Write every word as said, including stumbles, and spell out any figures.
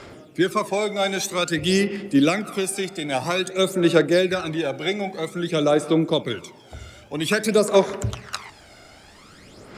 Wir verfolgen eine Strategie, die langfristig den Erhalt öffentlicher Gelder an die Erbringung öffentlicher Leistungen koppelt. Und ich hätte das auch